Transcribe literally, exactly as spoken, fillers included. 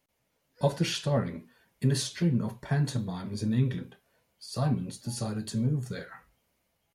After starring in a string of pantomimes in England, Simons decided to move there.